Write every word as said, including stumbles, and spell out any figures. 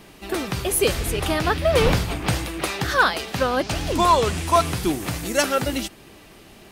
එසේ එසේ කෑමක් නෙවෙයි. හයි ප්‍රෝටීන්. පොඩ් කොත්තු ඉරහඳ